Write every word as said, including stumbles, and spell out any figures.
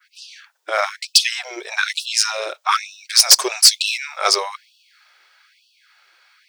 äh, getrieben in der Akquise an Businesskunden zu gehen. Also